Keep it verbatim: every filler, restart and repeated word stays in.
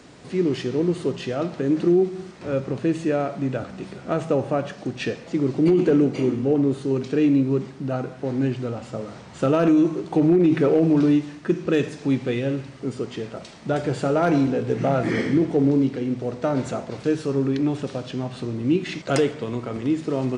Profilul și rolul social pentru uh, profesia didactică. Asta o faci cu ce? Sigur, cu multe lucruri, bonusuri, traininguri, dar pornești de la salariu. Salariul comunică omului cât preț pui pe el în societate. Dacă salariile de bază nu comunică importanța profesorului, nu o să facem absolut nimic și ca rector, nu ca ministru, am